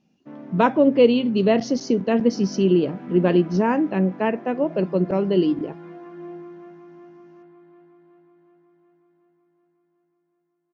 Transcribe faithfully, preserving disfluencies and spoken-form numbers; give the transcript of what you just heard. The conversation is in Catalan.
Va conquerir diverses ciutats de Sicília, rivalitzant amb Cartago pel control de l'illa.